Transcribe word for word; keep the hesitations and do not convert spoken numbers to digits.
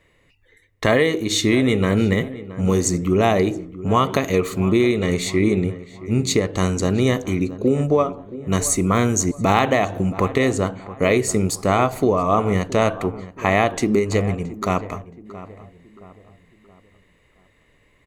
Tarehe ishirini na nne mwezi Julai mwaka elfu mbili na ishirini, nchi ya Tanzania ilikumbwa na simanzi baada ya kumpoteza rais mstaafu wa awamu ya tatu hayati Benjamin Mkapa.